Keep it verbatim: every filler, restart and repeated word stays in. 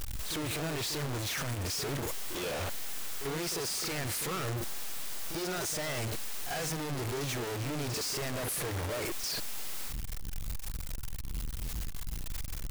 So we can understand what he's trying to say to us. Yeah. When he says stand firm, he's not saying, as an individual, you need to stand up for your rights.